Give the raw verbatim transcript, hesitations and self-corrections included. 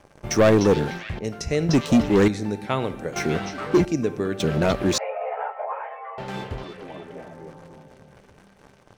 dry litter, and tend to keep raising the column pressure, thinking the birds are not receiving